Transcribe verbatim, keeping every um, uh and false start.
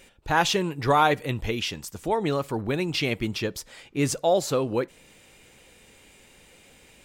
Passion, drive, and patience. The formula for winning championships is also what